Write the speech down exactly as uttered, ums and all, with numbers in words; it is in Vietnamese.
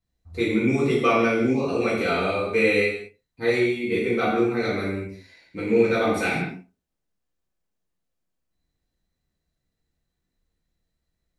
Thì mình mua thịt bằm là mình mua ở ngoài chợ về, hay để trên bằm luôn, hay là mình mình mua người ta bằm sẵn?